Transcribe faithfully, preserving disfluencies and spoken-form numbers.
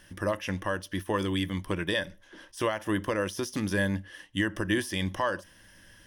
production parts before we even put it in. So after we put our systems in, you're producing parts.